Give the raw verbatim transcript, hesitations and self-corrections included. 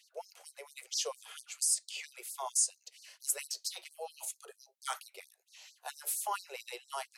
At one point, they weren't even sure the hatch was securely fastened, so they had to take it all off and put it all back again. And then finally, they light